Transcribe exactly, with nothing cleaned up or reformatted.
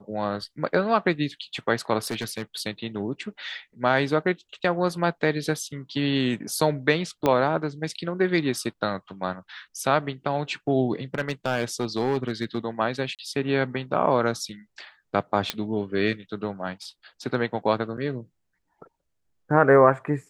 algumas. Eu não acredito que tipo, a escola seja cem por cento inútil, mas eu acredito que tem algumas matérias assim que são bem exploradas, mas que não deveria ser tanto, mano. Sabe? Então, tipo, implementar essas outras e tudo mais, acho que seria bem da hora, assim, da parte do governo e tudo mais. Você também concorda comigo? Cara, eu acho que